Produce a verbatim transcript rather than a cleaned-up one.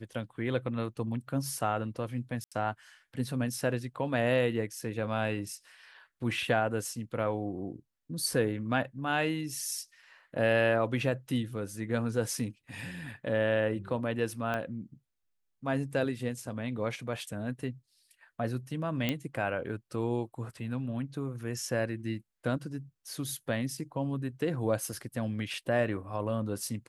tranquila quando eu tô muito cansado, não tô a fim de pensar, principalmente séries de comédia, que seja mais puxada assim para o, não sei, mais, mais é, objetivas, digamos assim. É, e comédias mais, mais inteligentes também, gosto bastante. Mas ultimamente, cara, eu tô curtindo muito ver série de tanto de suspense como de terror, essas que tem um mistério rolando assim